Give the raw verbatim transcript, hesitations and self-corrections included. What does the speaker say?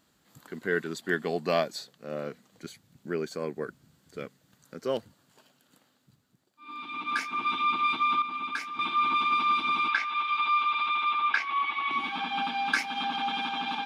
compared to the Speer Gold Dots. Uh, just really solid work. So that's all.